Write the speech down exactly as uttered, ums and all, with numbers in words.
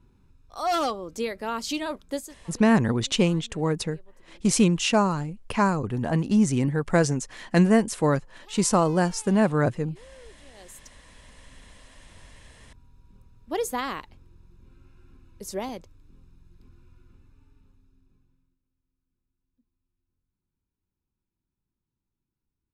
Oh, dear gosh, you know, this is... His manner was changed towards her. He seemed shy, cowed, and uneasy in her presence, and thenceforth she saw less than ever of him. What is that? It's red.